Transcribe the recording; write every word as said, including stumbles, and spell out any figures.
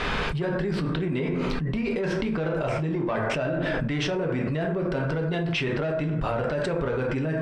या त्रिसूत्रीने D S T करत असलेली वाटचाल देशाला विज्ञान व तंत्रज्ञान क्षेत्रातील भारताच्या प्रगतीला